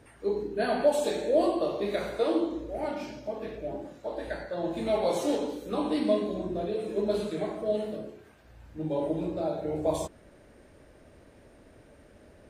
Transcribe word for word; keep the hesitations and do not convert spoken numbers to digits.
Eu, né, eu posso ter conta, ter cartão? Pode, pode ter conta, pode ter cartão. Aqui em Nova Iguaçu não tem banco comunitário, mas eu tenho uma conta no banco comunitário que eu faço.